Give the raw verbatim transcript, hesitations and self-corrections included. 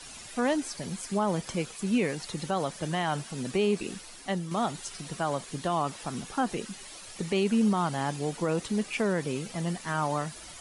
For instance, while it takes years to develop the man from the baby, and months to develop the dog from the puppy, the baby monad will grow to maturity in an hour.